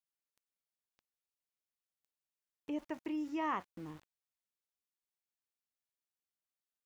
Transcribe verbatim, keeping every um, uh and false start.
Это приятно.